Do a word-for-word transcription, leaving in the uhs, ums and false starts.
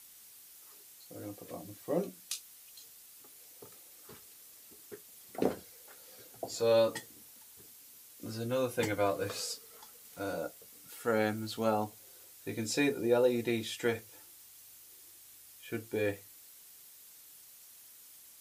So I'm going to put that on the front. So there's another thing about this uh, frame as well. So you can see that the L E D strip should be